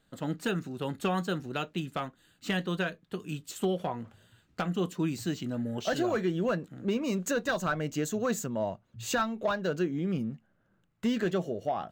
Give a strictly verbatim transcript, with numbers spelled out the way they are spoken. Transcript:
从政府从中央政府到地方，现在都在都以说谎当做处理事情的模式、啊。而且我有一个疑问，明明这个调查还没结束，为什么相关的这渔民第一个就火化了？